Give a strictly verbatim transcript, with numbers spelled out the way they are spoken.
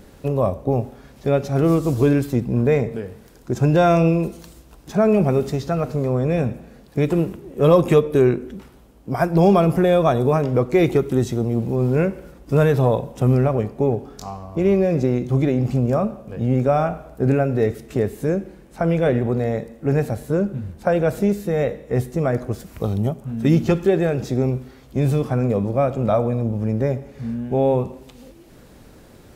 것 같고, 제가 자료로 또 보여드릴 수 있는데 네. 그 전장 차량용 반도체 시장 같은 경우에는 되게 좀 여러 기업들, 너무 많은 플레이어가 아니고 한 몇 개의 기업들이 지금 이 부분을 분할해서 점유를 하고 있고, 아. 일 위는 이제 독일의 인피니언, 네. 이 위가 네덜란드 엑스피에스, 삼 위가 일본의 르네사스, 음. 사 위가 스위스의 에스티마이크로스거든요. 음. 그래서 이 기업들에 대한 지금 인수 가능 여부가 좀 나오고 있는 부분인데, 음. 뭐